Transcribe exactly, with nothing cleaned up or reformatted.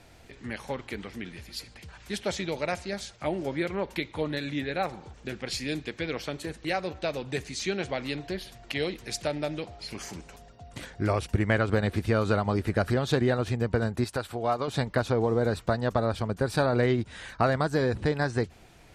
mejor que en dos mil diecisiete. Y esto ha sido gracias a un gobierno que, con el liderazgo del presidente Pedro Sánchez, ya ha adoptado decisiones valientes que hoy están dando sus frutos. Los primeros beneficiados de la modificación serían los independentistas fugados en caso de volver a España para someterse a la ley, además de decenas de